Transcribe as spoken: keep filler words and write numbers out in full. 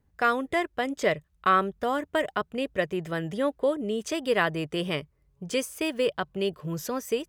counter puncture आम तौर पर अपने प्रतिद्वंद्वियों को नीचे गिरा देते हैं, जिससे वे अपने घूंसों से